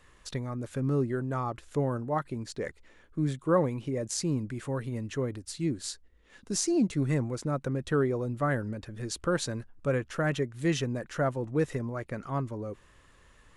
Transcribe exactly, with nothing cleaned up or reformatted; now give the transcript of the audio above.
resting on the familiar knobbed thorn walking stick, whose growing he had seen before he enjoyed its use. The scene to him was not the material environment of his person, but a tragic vision that traveled with him like an envelope.